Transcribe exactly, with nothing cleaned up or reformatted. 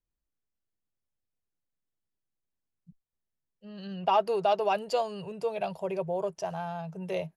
음, 음, 나도, 나도 완전 운동이랑 거리가 멀었잖아. 근데